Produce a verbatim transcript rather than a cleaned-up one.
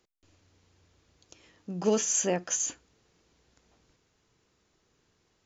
го секс